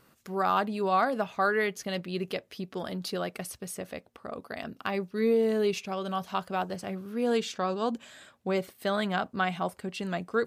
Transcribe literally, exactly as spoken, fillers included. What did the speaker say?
broad you are, the harder it's going to be to get people into like a specific program. I really struggled, and I'll talk about this. I really struggled with filling up my health coaching, my group